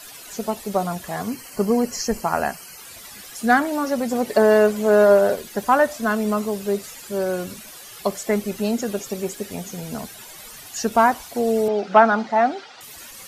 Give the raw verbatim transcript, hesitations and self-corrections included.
w przypadku Ban Ki-moon to były trzy fale. Tsunami może być, w, w, te fale tsunami mogą być w odstępie pięć do czterdziestu pięciu minut. W przypadku Ban Ki-moon